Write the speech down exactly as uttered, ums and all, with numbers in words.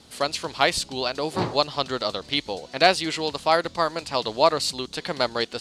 friends from high school, and over one hundred other people. And as usual, the fire department held a water salute to commemorate the